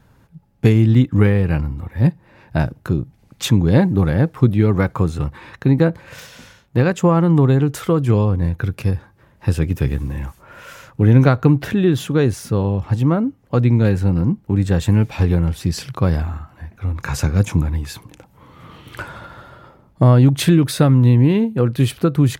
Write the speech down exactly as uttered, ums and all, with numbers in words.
베일리 레라는 노래, 아, 그 친구의 노래 Put Your Records On. 그러니까 내가 좋아하는 노래를 틀어줘. 네, 그렇게 해석이 되겠네요. 우리는 가끔 틀릴 수가 있어. 하지만 어딘가에서는 우리 자신을 발견할 수 있을 거야. 네, 그런 가사가 중간에 있습니다. 어, 육칠육삼 님이 열두 시부터 두 시,